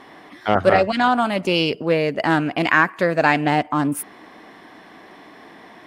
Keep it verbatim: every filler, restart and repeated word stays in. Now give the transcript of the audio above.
But I Uh-huh. went out on a date with, um, an actor that I met on